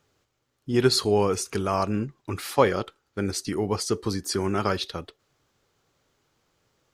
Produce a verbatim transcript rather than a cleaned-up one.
Jedes Rohr ist geladen und feuert, wenn es die oberste Position erreicht hat.